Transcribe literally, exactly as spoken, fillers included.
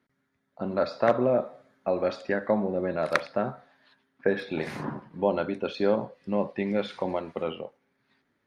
En l'estable, el bestiar còmodament ha d'estar; fes-li bona habitació, no el tingues com en presó.